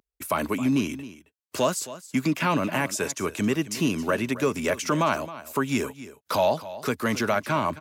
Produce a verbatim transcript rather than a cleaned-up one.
You find what you need. Plus, you can count on access to a committed team ready to go the extra mile for you. Call, click Grainger dot com,